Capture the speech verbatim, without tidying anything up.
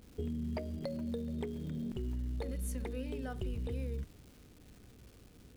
And it's a really lovely view.